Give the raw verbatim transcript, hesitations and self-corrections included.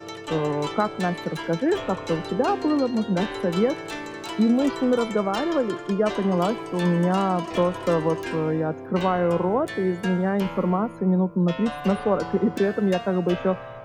э, как, Настя, расскажи, как-то у тебя было, может, дать совет. И мы с ним разговаривали, и я поняла, что у меня просто вот э, я открываю рот, и из меня информация минут на тридцать, на сорок, и при этом я как бы еще